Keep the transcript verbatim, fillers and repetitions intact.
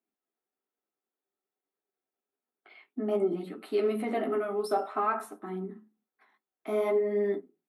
Männlich, okay. Mir fällt dann immer nur Rosa Parks ein. Ähm